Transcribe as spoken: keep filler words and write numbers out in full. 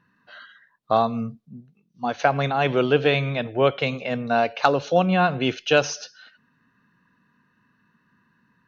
Um, my family and I were living and working in uh, California, and we've just